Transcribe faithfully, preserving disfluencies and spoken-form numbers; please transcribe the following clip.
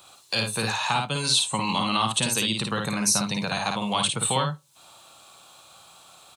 if it happens from on an off chance that YouTube recommends something that I haven't watched before,